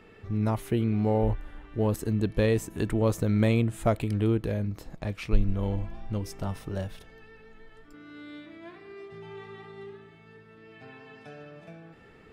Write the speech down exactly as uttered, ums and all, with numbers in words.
Nothing more was in the base. It was the main fucking loot and actually no no stuff left.